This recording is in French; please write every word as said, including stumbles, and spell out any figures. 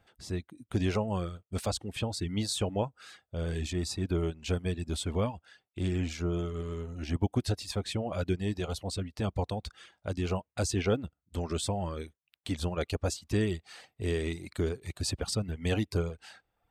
c'est que des gens euh, me fassent confiance et misent sur moi. Euh, et j'ai essayé de ne jamais les décevoir. Et je, j'ai beaucoup de satisfaction à donner des responsabilités importantes à des gens assez jeunes, dont je sens euh, qu'ils ont la capacité et, et, que, et que ces personnes méritent euh,